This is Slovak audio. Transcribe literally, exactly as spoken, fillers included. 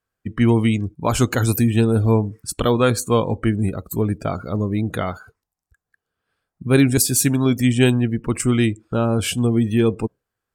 Pivovín, vašho každotýždenného spravodajstva o pivných aktualitách a novinkách. Verím, že ste si minulý týždeň vypočuli náš nový diel pod